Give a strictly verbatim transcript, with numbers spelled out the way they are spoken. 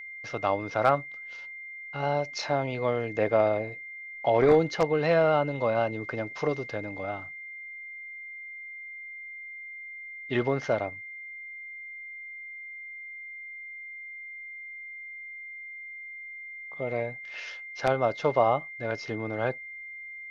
나온 사람? 아, 참, 이걸 내가 어려운 척을 해야 하는 거야? 아니면 그냥 풀어도 되는 거야? 일본 사람. 그래. 잘 맞춰봐. 내가 질문을 할